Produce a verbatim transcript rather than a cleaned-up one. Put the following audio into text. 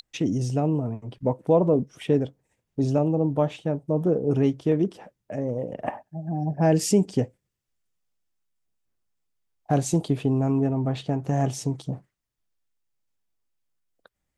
Şey İzlanda'nınki. Bak bu arada şeydir. İzlanda'nın başkentinin adı Reykjavik. Ee, Helsinki. Helsinki, Finlandiya'nın başkenti Helsinki.